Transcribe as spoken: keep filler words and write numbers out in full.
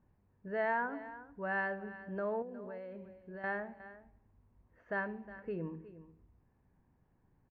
There was no way that Sam came.